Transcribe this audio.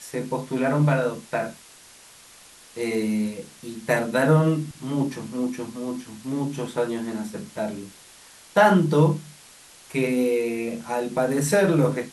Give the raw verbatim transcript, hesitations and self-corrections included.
se postularon para adoptar. Eh, y tardaron muchos, muchos, muchos, muchos años en aceptarlo. Tanto que al parecer los